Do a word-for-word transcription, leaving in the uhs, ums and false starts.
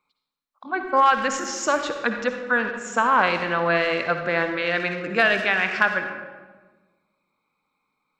Oh my god, this is such a different side in a way of Band Maid. I mean, again again, I haven't